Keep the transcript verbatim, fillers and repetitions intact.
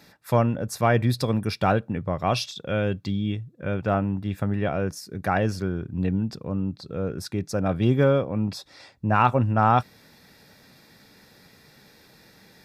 von zwei düsteren Gestalten überrascht, äh, die äh, dann die Familie als Geisel nimmt und äh, es geht seiner Wege und nach und nach